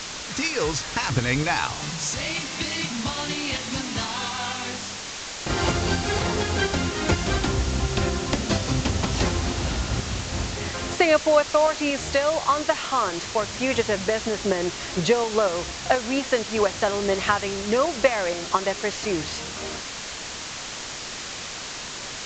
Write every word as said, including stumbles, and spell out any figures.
Deals happening now. Save big money at Menards. Singapore authorities still on the hunt for fugitive businessman Joe Low, a recent U S settlement having no bearing on their pursuit.